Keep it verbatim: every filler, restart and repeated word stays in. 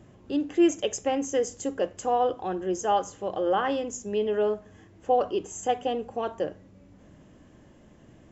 Increased expenses took a toll on results for Alliance Mineral for its second quarter.